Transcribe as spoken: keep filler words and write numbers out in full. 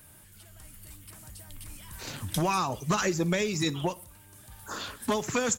Wow, that is amazing. What? Well, first